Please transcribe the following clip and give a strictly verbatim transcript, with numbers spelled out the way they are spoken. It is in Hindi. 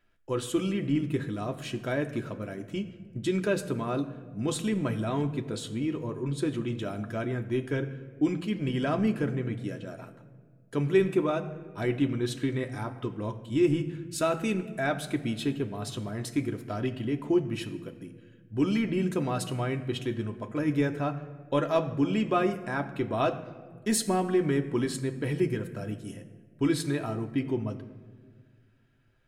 और सुल्ली डील के खिलाफ शिकायत की खबर आई थी, जिनका इस्तेमाल मुस्लिम महिलाओं की तस्वीर और उनसे जुड़ी जानकारियां देकर उनकी नीलामी करने में किया जा रहा था। कंप्लेन के बाद आईटी मिनिस्ट्री ने ऐप तो ब्लॉक किए ही, साथ ही इन ऐप्स के पीछे के मास्टरमाइंड्स की गिरफ्तारी के लिए खोज भी शुरू कर दी। बुल्ली डील का मास्टरमाइंड पिछले दिनों पकड़ा ही गया था और अब बुल्ली बाई ऐप के बाद इस मामले में पुलिस ने पहली गिरफ्तारी की है। पुलिस ने आरोपी को मद